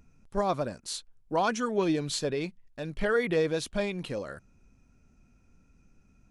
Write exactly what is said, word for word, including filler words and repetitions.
Providence, Roger Williams City, and Perry Davis Painkiller.